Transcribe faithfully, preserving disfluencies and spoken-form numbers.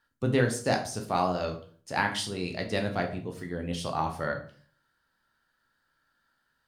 but there are steps to follow to actually identify people for your initial offer.